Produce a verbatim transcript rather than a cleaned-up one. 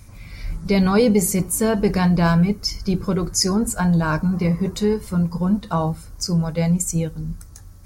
Der neue Besitzer begann damit, die Produktionsanlagen der Hütte von Grund auf zu modernisieren.